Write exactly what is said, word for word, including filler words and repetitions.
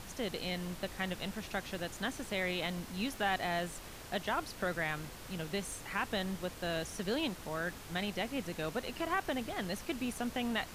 in the kind of infrastructure that's necessary and use that as a jobs program. You know, this happened with the civilian corps many decades ago, but it could happen again. This could be something that